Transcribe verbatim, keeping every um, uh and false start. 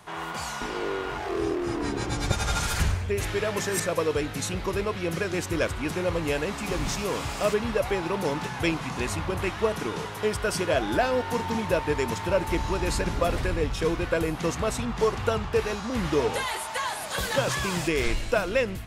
Te esperamos el sábado veinticinco de noviembre desde las diez de la mañana en Chilevisión, Avenida Pedro Montt, veintitrés cincuenta y cuatro. Esta será la oportunidad de demostrar que puedes ser parte del show de talentos más importante del mundo. Casting de Talento.